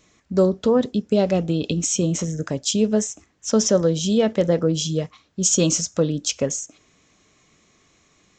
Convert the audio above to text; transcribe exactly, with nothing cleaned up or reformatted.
doutor e P H D em Ciências Educativas, Sociologia, Pedagogia e Ciências Políticas.